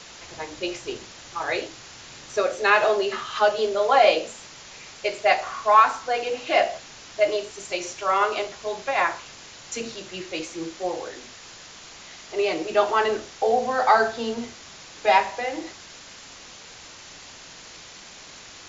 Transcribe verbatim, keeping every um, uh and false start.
because I'm facing, all right? So it's not only hugging the legs, it's that cross-legged hip that needs to stay strong and pulled back to keep you facing forward. And again, we don't want an overarching back bend.